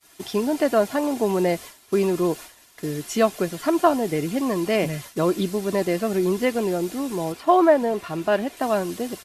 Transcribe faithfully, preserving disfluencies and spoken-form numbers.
김근태 전 상임고문의 부인으로 그 지역구에서 삼선을 내리했는데 네. 이 부분에 대해서 그리고 인재근 의원도 뭐 처음에는 반발을 했다고 하는데